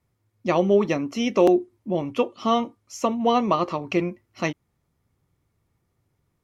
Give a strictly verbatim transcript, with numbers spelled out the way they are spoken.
有無人知道黃竹坑深灣碼頭徑係